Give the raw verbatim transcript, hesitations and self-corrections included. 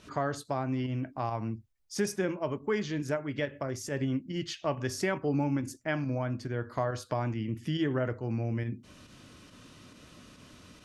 corresponding um, system of equations that we get by setting each of the sample moments M one to their corresponding theoretical moment